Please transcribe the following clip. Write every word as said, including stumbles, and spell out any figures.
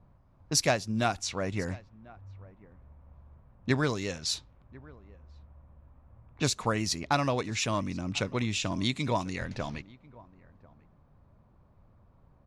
This guy's nuts right here. This guy's nuts right here. It really is. It really is. Just crazy. I don't know what you're showing me, Numchuck. What are you showing me? You can go on the air and tell me.